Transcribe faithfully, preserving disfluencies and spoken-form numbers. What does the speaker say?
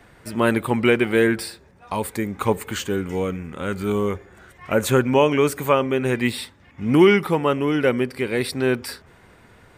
ist meine komplette Welt auf den Kopf gestellt worden. Also, als ich heute Morgen losgefahren bin, hätte ich null Komma null damit gerechnet,